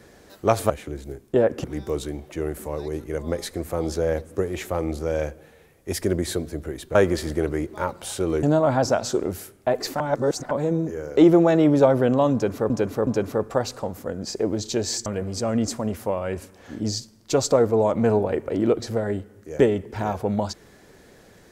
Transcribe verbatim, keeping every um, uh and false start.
Last special, isn't it? Yeah. Really buzzing during fight week. You have Mexican fans there, British fans there. It's going to be something pretty special. Vegas is going to be absolute. Canelo has that sort of X-factor about him. Yeah. Even when he was over in London for, for, for a press conference, it was just, he's only twenty-five. He's just over like middleweight, but he looks very yeah. big, powerful, muscular.